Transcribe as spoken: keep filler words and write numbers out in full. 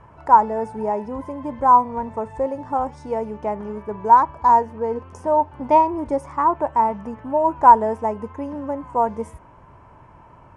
colors. We are using the brown one for filling her. Here you can use the black as well. So then you just have to add the more colors like the cream one for this